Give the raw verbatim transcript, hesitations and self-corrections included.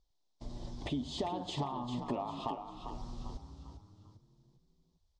Pishacha Graha.